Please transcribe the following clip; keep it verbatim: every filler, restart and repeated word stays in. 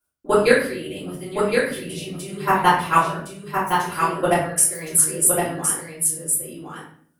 what you're creating within your, what you're creating. You do have that power. You do have that power. Whatever experience it is, whatever experience it is that you want.